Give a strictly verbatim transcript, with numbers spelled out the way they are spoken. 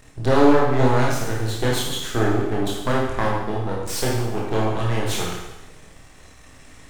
Delaware realized that if his guess was true, it was quite probable that the signal would go unanswered.